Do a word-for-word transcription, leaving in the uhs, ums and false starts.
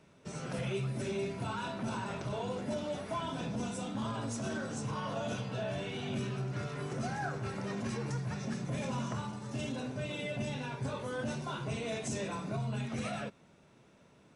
Eight feet five back, old Bull Comet was a monster's holiday. Well, I hopped in the bed and I covered up my head, said I'm gonna get it.